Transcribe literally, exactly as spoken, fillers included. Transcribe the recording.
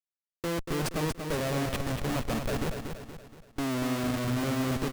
estamos pegando mucho más en la pantalla.